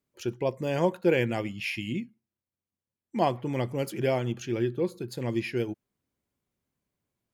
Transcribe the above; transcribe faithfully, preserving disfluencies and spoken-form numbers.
předplatného, které navýší. Má k tomu nakonec ideální příležitost, teď se navyšuje